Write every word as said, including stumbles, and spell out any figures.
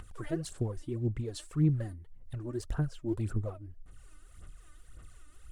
For henceforth ye will be as free men, and what is past will be forgotten.